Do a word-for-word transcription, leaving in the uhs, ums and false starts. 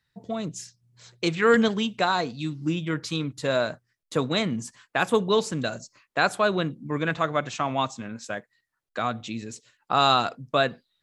points. If you're an elite guy, you lead your team to, to wins. That's what Wilson does. That's why when we're going to talk about Deshaun Watson in a sec, God, Jesus. Uh, but